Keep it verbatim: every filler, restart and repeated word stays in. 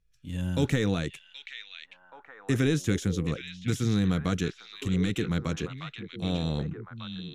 Yeah. Okay, like, if it is too expensive, like, this isn't in my budget. Can you make it my budget? Um,